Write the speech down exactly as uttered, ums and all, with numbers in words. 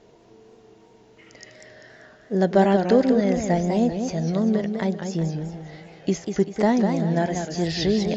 Лабораторное занятие номер один. Испытание на растяжение